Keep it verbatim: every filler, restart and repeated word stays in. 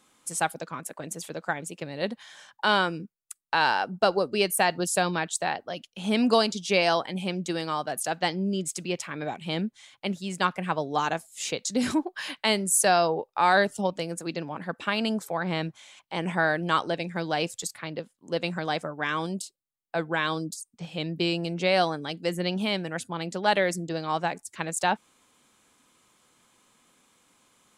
to suffer the consequences for the crimes he committed. Um, uh, but what we had said was so much that like him going to jail and him doing all that stuff, that needs to be a time about him, and he's not going to have a lot of shit to do. And so our whole thing is that we didn't want her pining for him and her not living her life, just kind of living her life around around him being in jail and like visiting him and responding to letters and doing all that kind of stuff.